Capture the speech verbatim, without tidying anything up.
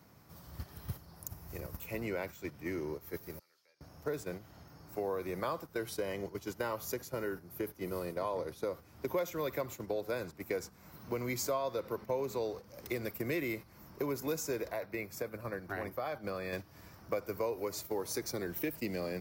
you know, can you actually do a fifteen hundred bed prison for the amount that they're saying, which is now six hundred fifty million dollars? So the question really comes from both ends, because when we saw the proposal in the committee, it was listed at being seven hundred twenty-five right. million, but the vote was for six hundred fifty million.